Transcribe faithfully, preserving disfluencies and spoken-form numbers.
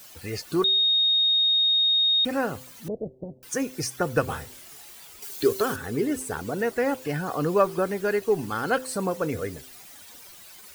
Restaurant म त साँच्चै स्तब्ध भएँ। त्यो त हामीले सामान्यतया त्यहाँ अनुभव गर्ने गरेको मानकसम्म पनि होइन।